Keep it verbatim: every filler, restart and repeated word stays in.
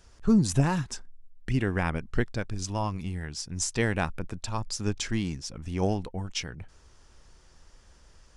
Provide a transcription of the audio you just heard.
"Who's that?" Peter Rabbit pricked up his long ears and stared up at the tops of the trees of the old orchard.